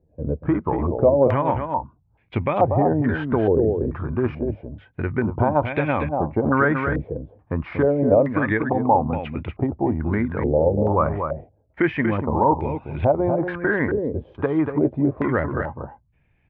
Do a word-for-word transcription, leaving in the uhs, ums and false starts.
and the people who call it home. It's about, it's about hearing, hearing the stories and traditions, traditions that have been passed, passed down, down for generations, generations and sharing unforgettable, unforgettable moments with the people you meet along the way. way. Fishing, Fishing like a local is having an experience that stays with you forever.